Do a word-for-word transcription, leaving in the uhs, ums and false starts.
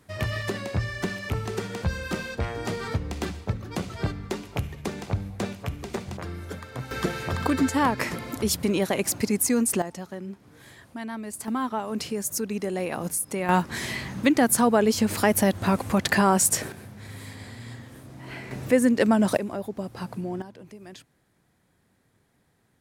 Guten Tag, ich bin Ihre Expeditionsleiterin. Mein Name ist Tamara und hier ist Solide Layouts, der winterzauberliche Freizeitpark-Podcast. Wir sind immer noch im Europapark-Monat und dementsprechend